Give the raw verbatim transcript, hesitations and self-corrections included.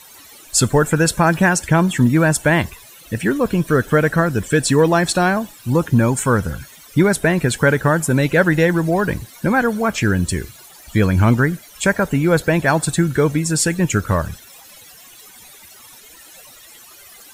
Support for this podcast comes from U S. Bank. If you're looking for a credit card that fits your lifestyle, look no further. U S. Bank has credit cards that make every day rewarding, no matter what you're into. Feeling hungry? Check out the U S. Bank Altitude Go Visa Signature Card.